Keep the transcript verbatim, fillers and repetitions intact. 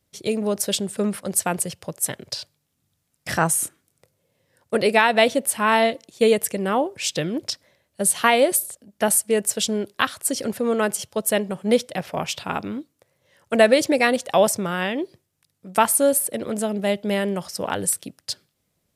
irgendwo zwischen fünf und zwanzig Prozent. Krass. Und egal, welche Zahl hier jetzt genau stimmt, das heißt, dass wir zwischen achtzig und fünfundneunzig Prozent noch nicht erforscht haben. Und da will ich mir gar nicht ausmalen, was es in unseren Weltmeeren noch so alles gibt.